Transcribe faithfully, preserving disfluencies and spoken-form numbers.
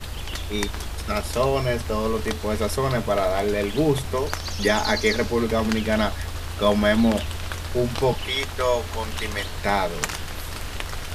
y sazones, todos los tipos de sazones para darle el gusto. Ya aquí en República Dominicana comemos un poquito condimentado.